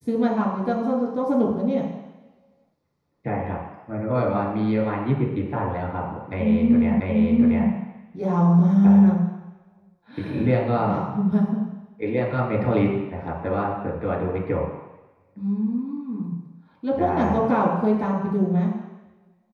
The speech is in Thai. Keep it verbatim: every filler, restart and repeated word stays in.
ซื้อมาทำนี่ต้องต้องต้องสนุกนะเนี่ยใช่ครับมันก็แบบว่ามีประมาณยี่สิบซีซั่นแล้วครับในอืตัวเนี้ยในตัวเนี้ยมยาวมาใช่ครับกอีกเรื่องก็ยาวมากอีกเรื่องก็เมทัลลิสนะครับแต่ว่าส่วนตัวดูไม่จบอืมแล้วพใช่วกหนังเก่าๆเคยตามไปดูไหม